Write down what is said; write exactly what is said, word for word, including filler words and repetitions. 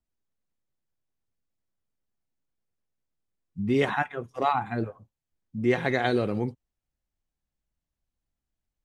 دي حاجة بصراحة حلوة. دي حاجة حلوة، انا ممكن.